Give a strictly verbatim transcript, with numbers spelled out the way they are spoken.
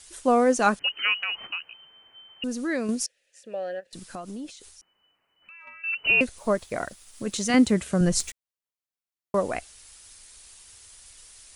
floors occupied whose rooms, small enough to be called niches. A courtyard, which is entered from the street doorway.